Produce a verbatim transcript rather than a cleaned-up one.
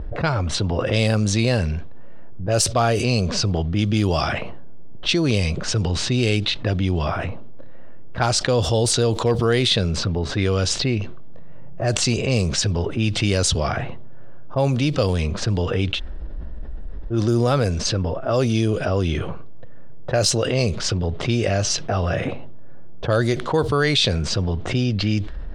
Com, symbol A M Z N. Best Buy Incorporated, symbol B B Y. Chewy Incorporated, symbol C H W Y. Costco Wholesale Corporation, symbol C O S T. Etsy Incorporated, symbol E T S Y. Home Depot Incorporated, symbol H. Lululemon, symbol L U L U. Tesla Incorporated, symbol T S L A. Target Corporation, symbol T G.